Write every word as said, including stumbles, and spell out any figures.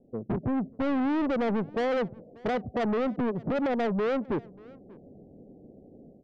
Vocês estão indo nas escolas praticamente semanalmente.